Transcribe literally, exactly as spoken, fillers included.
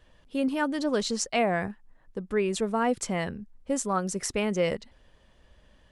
He inhaled the delicious air. The breeze revived him. His lungs expanded.